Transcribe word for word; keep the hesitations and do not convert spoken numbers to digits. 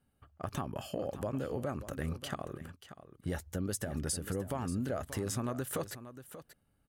att han var havande och väntade en kalv. Jätten bestämde sig för att vandra tills han hade fött